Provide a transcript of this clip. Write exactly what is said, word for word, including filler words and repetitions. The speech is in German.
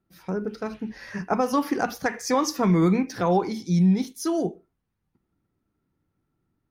Fall betrachten, aber so viel Abstraktionsvermögen traue ich ihnen nicht zu.